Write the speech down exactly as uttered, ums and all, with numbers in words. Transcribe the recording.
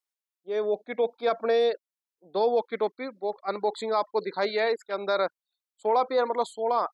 ये walkie talkie अपने दो वॉकी टॉकी अनबॉक्सिंग आपको दिखाई है। इसके अंदर सोलह पेयर मतलब सोलह